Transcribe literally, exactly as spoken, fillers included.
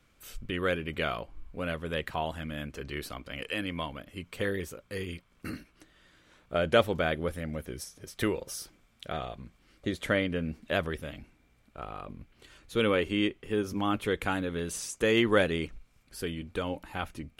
be ready to go whenever they call him in to do something at any moment. He carries a, a duffel bag with him with his, his tools. Um, he's trained in everything. Um, so anyway, he his mantra kind of is stay ready so you don't have to